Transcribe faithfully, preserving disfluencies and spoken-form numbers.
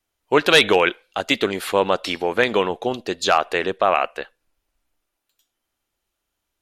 Oltre ai gol, a titolo informativo vengono conteggiate le parate.